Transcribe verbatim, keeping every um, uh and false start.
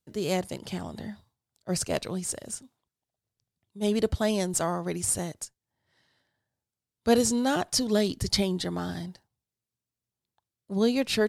the Advent calendar or schedule, he says. Maybe the plans are already set. But it's not too late to change your mind. Will your church